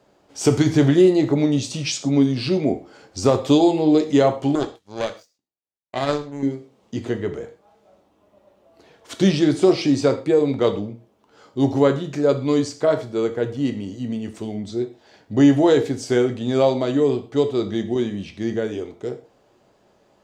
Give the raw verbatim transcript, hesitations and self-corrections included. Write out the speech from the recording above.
Сопротивление коммунистическому режиму затронуло и оплот власти, армию и ка гэ бэ. В тысяча девятьсот шестьдесят первом году руководитель одной из кафедр Академии имени Фрунзе, боевой офицер генерал-майор Петр Григорьевич Григоренко,